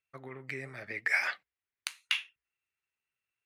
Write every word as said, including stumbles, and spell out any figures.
Amagulu g'emabega.